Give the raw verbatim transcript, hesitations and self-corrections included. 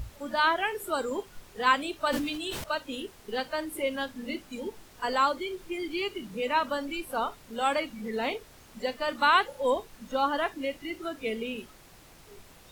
उदाहरण स्वरूप रानी पद्मिनी पति रतन सेनक मृत्यु अलाउद्दीन खिलजीक घेराबंदी सँ लड़ैत भेलनि, जकर बाद ओ जौहरक नेतृत्व केलीह।